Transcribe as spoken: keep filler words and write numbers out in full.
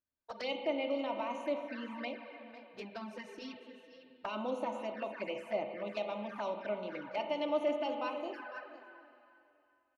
poder tener una base firme y entonces sí, vamos a hacerlo crecer, ¿no? Ya vamos a otro nivel. Ya tenemos estas bases,